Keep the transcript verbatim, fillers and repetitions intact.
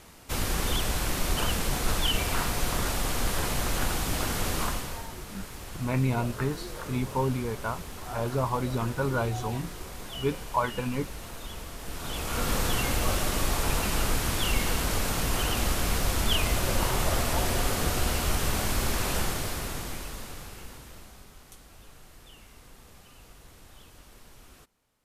Menianthes trifoliata has a horizontal rhizome with alternate